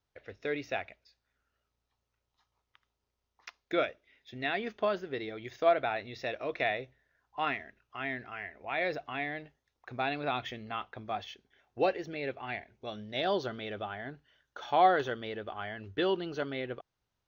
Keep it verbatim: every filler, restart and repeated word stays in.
for thirty seconds. Good. So now you've paused the video, you've thought about it, and you said, okay, iron, iron, iron. Why is iron combining with oxygen not combustion? What is made of iron? Well, nails are made of iron, cars are made of iron, buildings are made of